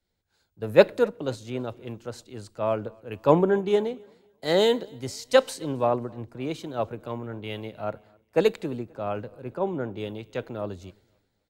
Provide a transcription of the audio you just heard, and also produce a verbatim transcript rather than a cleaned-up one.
The vector plus gene of interest is called recombinant D N A, and the steps involved in creation of recombinant D N A are collectively called recombinant D N A technology.